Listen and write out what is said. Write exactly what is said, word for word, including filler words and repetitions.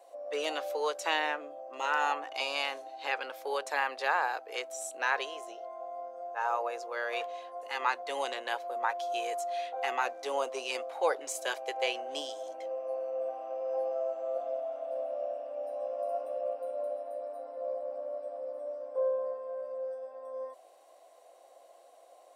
Being a full-time mom and having a full-time job, it's not easy. I always worry, am I doing enough with my kids? Am I doing the important stuff that they need?